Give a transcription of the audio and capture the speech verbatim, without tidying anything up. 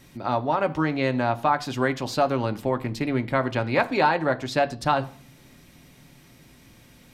I uh, want to bring in uh, Fox's Rachel Sutherland for continuing coverage on the F B I director set to t-